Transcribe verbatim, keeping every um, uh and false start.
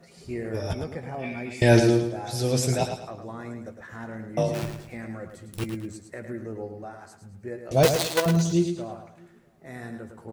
Here, ja. look at how nice ja, so, sowas in der align the pattern using the camera to use every little last bit of weißt du, woran das liegt? And of course